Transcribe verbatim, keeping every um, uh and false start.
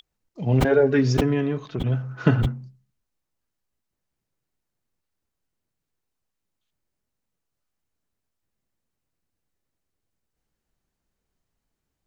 Onu herhalde izlemeyen yoktur ya.